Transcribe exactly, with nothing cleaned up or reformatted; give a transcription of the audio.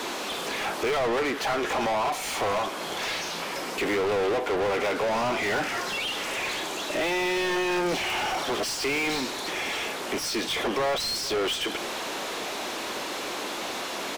They are ready, time to come off. Uh, give you a little look at what I got going on here. And with the steam, you can see the chicken breasts. There's two